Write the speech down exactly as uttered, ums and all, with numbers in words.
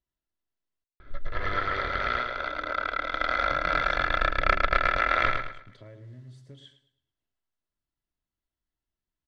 Tyrion Lannister.